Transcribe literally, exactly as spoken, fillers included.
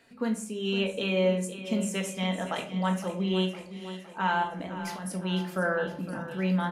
Frequency is consistent of like once a week, um, at least once a week for, you know, three months